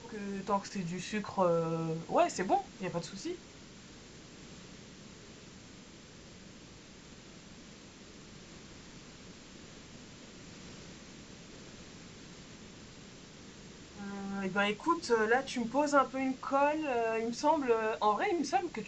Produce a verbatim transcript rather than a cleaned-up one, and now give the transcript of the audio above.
Que tant que c'est du sucre, euh, ouais, c'est bon, y a pas de souci. Euh, et ben écoute, euh, là tu me poses un peu une colle. Euh, il me semble, euh, en vrai, il me semble que